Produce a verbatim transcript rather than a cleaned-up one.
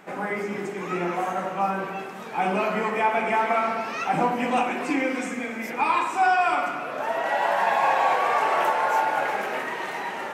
Crazy, it's going to be a lot of fun. I love Yo Gabba Gabba. I hope you love it too. This is going to be awesome!